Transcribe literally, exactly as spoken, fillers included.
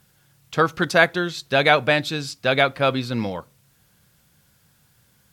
turf protectors, dugout benches, dugout cubbies, and more.